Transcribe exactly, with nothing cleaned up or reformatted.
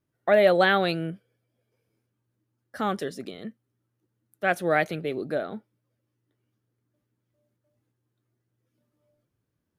are they allowing concerts again? That's where I think they would go.